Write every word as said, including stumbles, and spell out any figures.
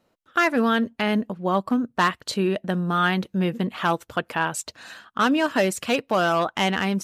Hi, everyone, and welcome back to the Mind Movement Health Podcast. I'm your host, Kate Boyle, and I am